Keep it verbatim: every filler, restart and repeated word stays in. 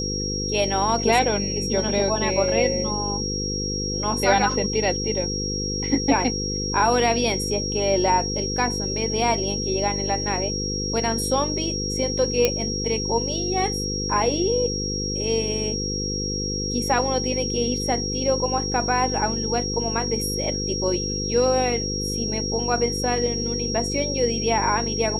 Que no, que Claro, si, que n- si yo uno se creo pone a correr, que no, no se van a saca sentir mucho. al tiro. Claro. Ahora bien, si es que la- el caso, en vez de alien que llegan en las naves, fueran zombies, siento que, entre comillas, ahí eh, quizá uno tiene que irse al tiro como a escapar a un lugar como más desértico. Y yo, eh, si me pongo a pensar en una invasión, yo diría, ah, me iría como